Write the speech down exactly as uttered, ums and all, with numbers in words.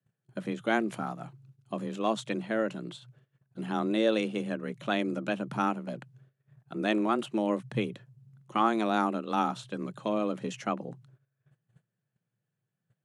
of his grandfather, of his lost inheritance, and how nearly he had reclaimed the better part of it, and then once more of Pete, crying aloud at last in the coil of his trouble,